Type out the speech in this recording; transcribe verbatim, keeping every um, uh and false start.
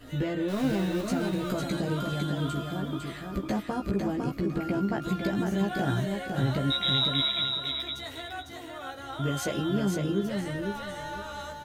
Barrow yang mencari rekor di Karibia menunjukkan betapa perubahan iklim berdampak tidak merata terhadap biasa ini yang